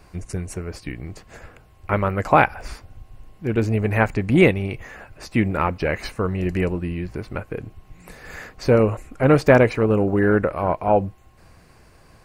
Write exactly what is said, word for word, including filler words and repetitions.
instance of a student, I'm on the class. There doesn't even have to be any student objects for me to be able to use this method. So I know statics are a little weird. Uh, I'll